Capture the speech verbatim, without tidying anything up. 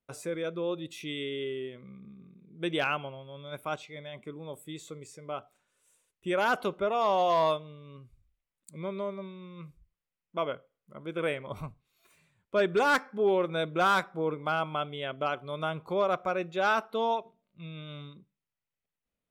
serie A dodici, vediamo, non, non è facile neanche l'uno fisso, mi sembra tirato, però non, non, non, vabbè, vedremo. Poi Blackburn, Blackburn, mamma mia, Black, non ha ancora pareggiato, mm,